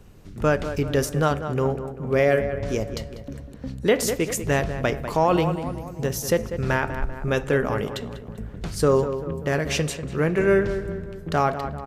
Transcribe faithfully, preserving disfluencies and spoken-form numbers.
but it does not know where yet. Let's fix that by calling the setMap method on it. So directions renderer dot